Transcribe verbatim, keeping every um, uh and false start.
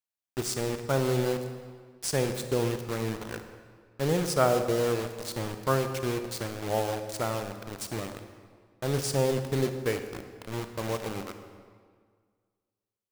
the same cleanliness, the same stillness reigned there. And inside there was the same furniture, the same walls, sound, and smell, and the same timid faces, coming somewhat inward.